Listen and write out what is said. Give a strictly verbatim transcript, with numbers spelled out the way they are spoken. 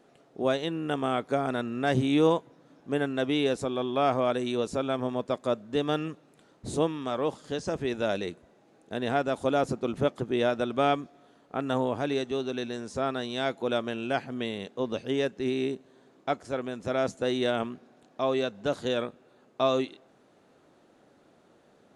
ওয়া ইন্নামা কানা আন-নাহয়ু মিনান নবী সাল্লাল্লাহু আলাইহি ওয়াসাল্লাম মুতাকাদ্দিমান সুম্মা রুখিসা ফি যালিক। يعني هذا خلاصة الفقه في هذا الباب، أنه هل يجوز للإنسان أن يأكل من لحم أضحيته أكثر من ثلاثة أيام أو يدخر أو